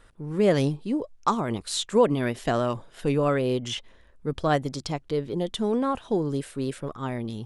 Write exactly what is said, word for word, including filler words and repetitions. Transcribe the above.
"Really, you are an extraordinary fellow, for your age," replied the detective in a tone not wholly free from irony.